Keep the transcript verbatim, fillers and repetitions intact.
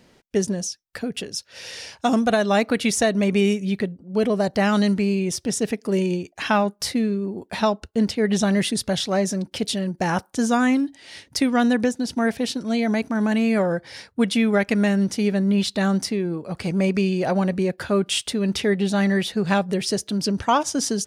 business coaches. Um, but I like what you said. Maybe you could whittle that down and be specifically how to help interior designers who specialize in kitchen and bath design to run their business more efficiently or make more money. Or would you recommend to even niche down to, okay, maybe I want to be a coach to interior designers who have their systems and processes